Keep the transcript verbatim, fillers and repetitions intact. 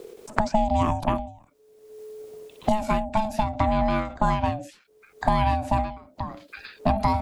posibilidades reales. Y esa intención también me da coherencia, coherencia mental. Entonces